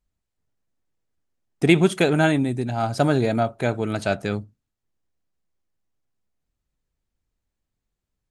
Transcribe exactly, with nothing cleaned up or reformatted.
त्रिभुज का बना नहीं, नहीं देना, हाँ समझ गया मैं आप क्या बोलना चाहते हो।